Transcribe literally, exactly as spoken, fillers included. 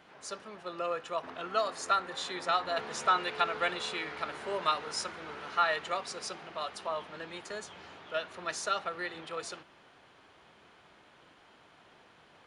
Something with a lower drop. A lot of standard shoes out there, the standard kind of running shoe kind of format was something with a higher drop, so something about twelve millimeters. But for myself, I really enjoy some